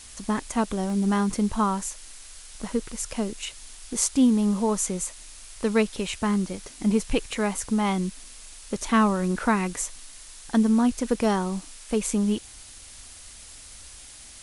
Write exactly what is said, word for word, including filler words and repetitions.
of that tableau on the mountain pass, the hopeless coach, the steaming horses, the rakish bandit and his picturesque men, the towering crags, and the might of a girl facing the